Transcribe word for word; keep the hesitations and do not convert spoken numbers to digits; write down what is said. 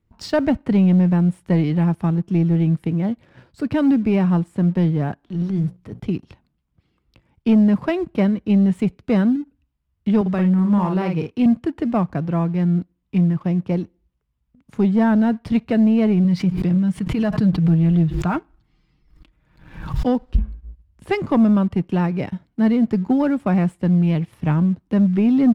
matcha bättringen med vänster, i det här fallet lill- och ringfinger, så kan du be halsen böja lite till. Innerskänken, inner sittben, jobbar i normalläge, inte tillbakadragen innerskänkel. Får gärna trycka ner inner sittben, men se till att du inte börjar luta. Och sen kommer man till ett läge när det inte går att få hästen mer fram. Den vill inte